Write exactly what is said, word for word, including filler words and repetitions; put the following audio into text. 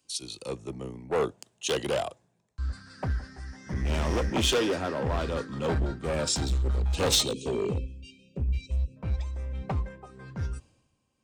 of the moon work. Check it out. Now let me show you how to light up noble gases with a Tesla coil.